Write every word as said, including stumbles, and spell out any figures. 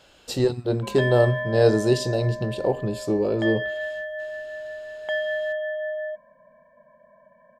pubertierenden Kindern. Naja, da sehe ich den eigentlich nämlich auch nicht so. Also,